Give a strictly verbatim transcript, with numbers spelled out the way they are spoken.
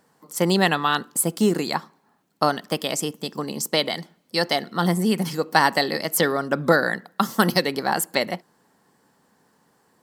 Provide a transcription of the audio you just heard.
se nimenomaan se kirja on, tekee siitä niin, kuin niin speden. Joten mä olen siitä niin kuin päätellyt, että se Rhonda Byrne on jotenkin vähän spede.